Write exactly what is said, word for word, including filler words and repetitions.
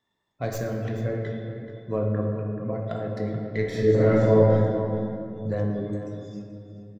I seventy felt vulnerable, but I think it is enough for them.